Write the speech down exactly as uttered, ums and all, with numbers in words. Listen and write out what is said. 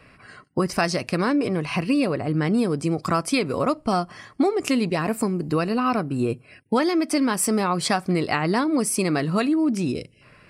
وتفاجأ كمان بأنه الحرية والعلمانية والديمقراطية بأوروبا مو مثل اللي بيعرفهم بالدول العربية، ولا مثل ما سمع وشاف من الإعلام والسينما الهوليوودية.